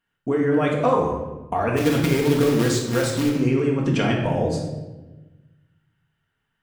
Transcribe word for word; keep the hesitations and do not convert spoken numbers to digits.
where you're like, oh, are they going to be able to go res- rescue the alien with the giant balls?